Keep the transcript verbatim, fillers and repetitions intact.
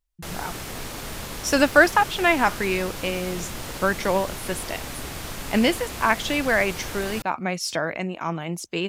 So the first option I have for you is virtual assistants. And this is actually where I truly got my start in the online space